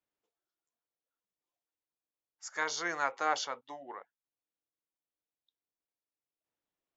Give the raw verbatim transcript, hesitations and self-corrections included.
скажи наташа дура